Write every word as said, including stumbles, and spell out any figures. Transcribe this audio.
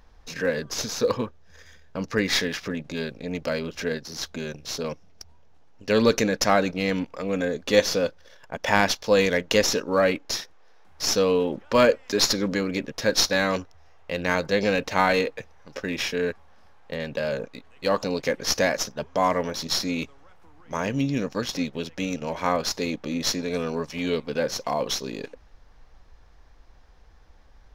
dreads, so I'm pretty sure it's pretty good. Anybody with dreads is good. So they're looking to tie the game. I'm gonna guess a, a pass play, and I guess it right. So, but they're still gonna be able to get the touchdown, and now they're gonna tie it, I'm pretty sure. And uh, y'all can look at the stats at the bottom. As you see, Miami University was beating Ohio State, but you see they're gonna review it, but that's obviously it.